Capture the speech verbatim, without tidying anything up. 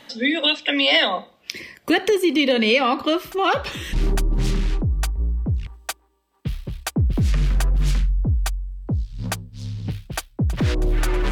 Wie ruft er mich eh an? Gut, dass ich dich dann eh angerufen habe.